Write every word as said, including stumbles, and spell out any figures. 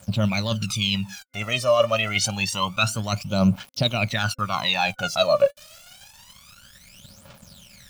in term. I love the team. They raised a lot of money recently, so best of luck to them. Check out Jasper dot A I because I love it.